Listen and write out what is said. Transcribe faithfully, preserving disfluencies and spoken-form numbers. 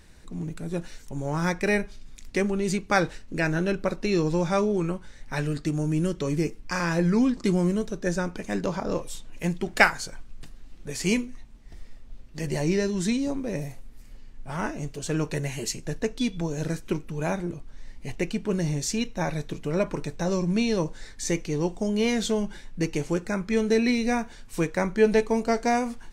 Comunicación. ¿Cómo vas a creer que Municipal, ganando el partido dos a uno, al último minuto, oye, al último minuto te zampen el dos a dos en tu casa? Decime. Desde ahí deducí, hombre. Ah, entonces lo que necesita este equipo es reestructurarlo. Este equipo necesita reestructurarlo porque está dormido. Se quedó con eso de que fue campeón de liga, fue campeón de CONCACAF